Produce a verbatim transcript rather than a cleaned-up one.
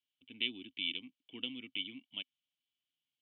അതിൻ്റെ ഒരു തീരം കുടമുരുട്ടിയും